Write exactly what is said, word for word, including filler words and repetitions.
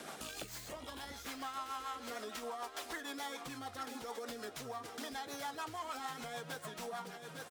Bonga na heshima mnanijua, pili na hekima tangu mdogo nimekuwa, minari ya namola na ebesi dua.